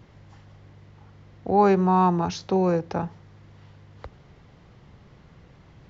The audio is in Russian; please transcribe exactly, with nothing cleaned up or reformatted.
ой мама что это